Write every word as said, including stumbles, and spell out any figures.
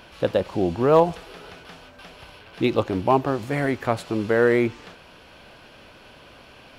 Got that cool grill. Neat looking bumper, very custom, very